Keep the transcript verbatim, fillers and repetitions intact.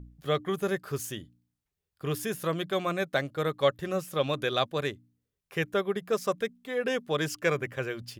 ପ୍ରକୃତରେ ଖୁସି। କୃଷି ଶ୍ରମିକମାନେ ତାଙ୍କର କଠିନ ଶ୍ରମ ଦେଲା ପରେ, କ୍ଷେତଗୁଡ଼ିକ ସତେ କେଡ଼େ ପରିଷ୍କାର ଦେଖାଯାଉଛି!